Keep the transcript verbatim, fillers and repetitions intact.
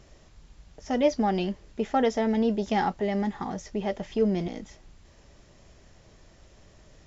So this morning, before the ceremony began at Parliament House, we had a few minutes.